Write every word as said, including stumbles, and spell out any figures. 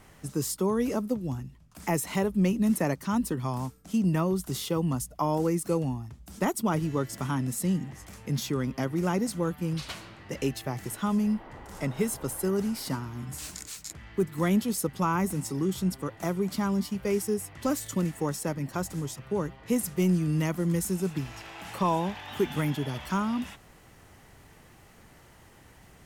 is the story of the one. As head of maintenance at a concert hall, he knows the show must always go on. That's why he works behind the scenes, ensuring every light is working, the H V A C is humming, and his facility shines. With Grainger's supplies and solutions for every challenge he faces, plus twenty-four seven customer support, his venue never misses a beat. Call quick grainger dot com.